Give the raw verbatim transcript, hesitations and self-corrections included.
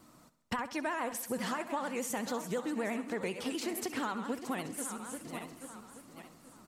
Pack your bags with high-quality essentials you'll be wearing for vacations to come with Quince.